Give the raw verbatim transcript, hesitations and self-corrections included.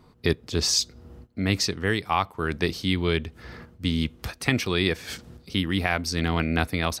it just makes it very awkward that he would be potentially, if he rehabs, you know, and nothing else